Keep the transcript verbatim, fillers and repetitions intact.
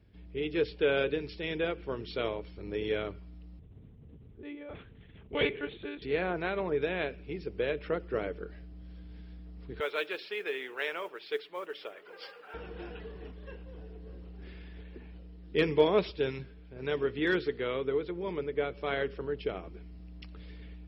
He just uh, didn't stand up for himself. And the uh, the uh, waitresses. Yeah, not only that, he's a bad truck driver. Because I just see that he ran over six motorcycles. In Boston, a number of years ago, there was a woman that got fired from her job.